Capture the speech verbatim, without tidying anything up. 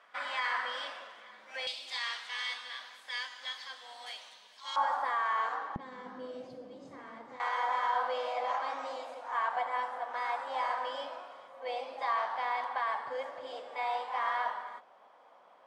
ยามิตรเว้นจากการลักทรัพย์และขโมยข้อสามกาเมสุมิจฉาจาราเวรมณีสิกขาปะทังสมาธิยามิเว้นจากการประพฤติผิดในกาม